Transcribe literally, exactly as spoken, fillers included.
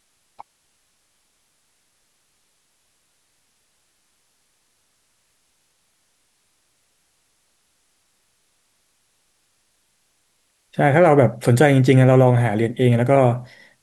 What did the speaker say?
ใช่ถ้าเราแบบสนใจจริงๆอะเราลองหาเรียนเองแล้วก็